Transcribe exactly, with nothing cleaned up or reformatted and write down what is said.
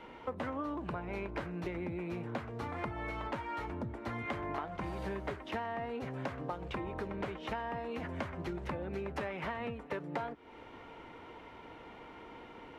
รู้ไหมคนดีบางทีเธอก็ใช่บางทีก็ไม่ใช่ดูเธอมีใจให้แต่บาง